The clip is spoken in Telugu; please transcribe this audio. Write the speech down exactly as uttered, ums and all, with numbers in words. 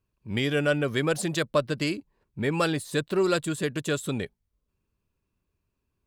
మీరు నన్ను విమర్శించే పద్ధతి మిమ్మల్ని శత్రువులా చూసేట్టు చేస్తుంది.